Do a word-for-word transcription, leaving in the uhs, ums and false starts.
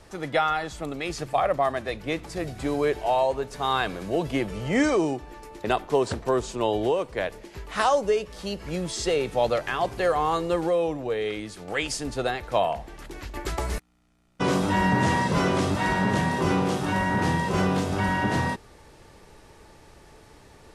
To the guys from the Mesa Fire Department that get to do it all the time. And we'll give you an up-close and personal look at how they keep you safe while they're out there on the roadways racing to that call.